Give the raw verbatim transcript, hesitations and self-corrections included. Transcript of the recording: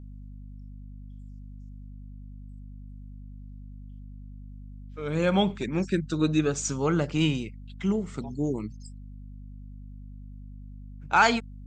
هي ممكن ممكن تكون دي، بس بقول لك ايه، شكله في الجون. ايوه.